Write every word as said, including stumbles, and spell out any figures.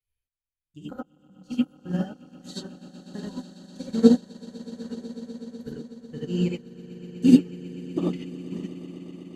chỉ có chiếc lớn sân chiếc lớn từ kia chiếc